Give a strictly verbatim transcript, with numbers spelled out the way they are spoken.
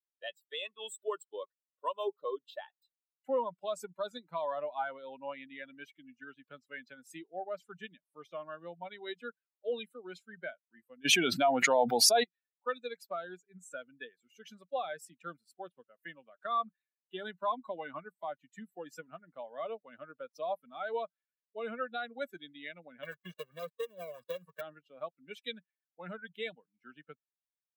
That's FanDuel Sportsbook, promo code CHAT. twenty-one plus and present in Colorado, Iowa, Illinois, Indiana, Michigan, New Jersey, Pennsylvania, Tennessee, or West Virginia. First on my real money wager, only for risk-free bet. Refund issued as non-withdrawable site. Credit that expires in seven days. Restrictions apply. See terms at sportsbook dot fanduel dot com. Gambling problem? Call one eight hundred five two two four seven zero zero in Colorado. one eight hundred bets off in Iowa. one eight hundred nine with it Indiana. one eight hundred two seven zero seven one one seven for confidential help in Michigan. one eight hundred gambler New Jersey, Pennsylvania.